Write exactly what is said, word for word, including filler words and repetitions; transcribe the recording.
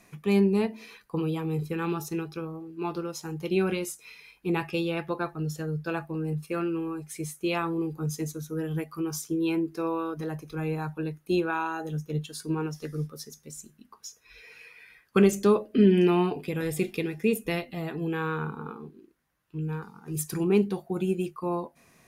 sorprende, como ya mencionamos en otros módulos anteriores. En aquella época, cuando se adoptó la convención, no existía aún un consenso sobre el reconocimiento de la titularidad colectiva, de los derechos humanos de grupos específicos. Con esto no quiero decir que no existe un eh, instrumento jurídico